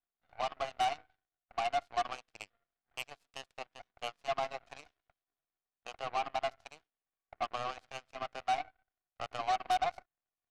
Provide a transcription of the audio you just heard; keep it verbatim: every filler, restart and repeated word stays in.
one by nine minus one by three, ठीक है, LCM आएगा थ्री, तो वन माइनस थ्री, और इसका एलसीएम आता है नाइन, तो वन माइनस